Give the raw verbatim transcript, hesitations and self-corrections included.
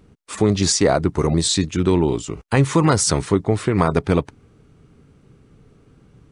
foi indiciado por homicídio doloso. A informação foi confirmada pela